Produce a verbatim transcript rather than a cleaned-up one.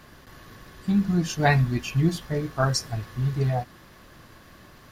English language newspapers and media